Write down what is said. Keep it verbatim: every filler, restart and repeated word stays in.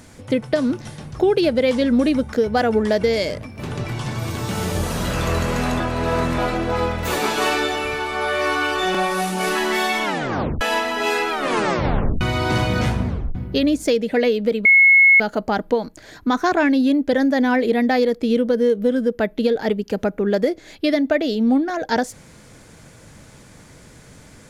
திட்டம் கூடிய விரைவில் முடிவுக்கு வரவுள்ளது. இனி செய்திகளை விரிவாக பார்ப்போம். மகாராணியின் பிறந்த நாள் இரண்டாயிரத்தி இருபது விருது பட்டியல் அறிவிக்கப்பட்டுள்ளது. இதன்படி முன்னாள் அரசு